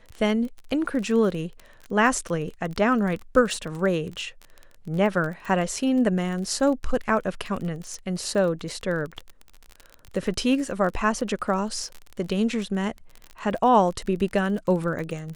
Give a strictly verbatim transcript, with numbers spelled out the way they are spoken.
Then incredulity, lastly a downright burst of rage. Never had I seen the man so put out of countenance and so disturbed. The fatigues of our passage across, the dangers met, had all to be begun over again.